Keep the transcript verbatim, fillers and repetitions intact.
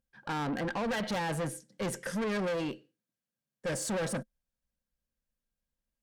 Um, and all that jazz is, is clearly the source of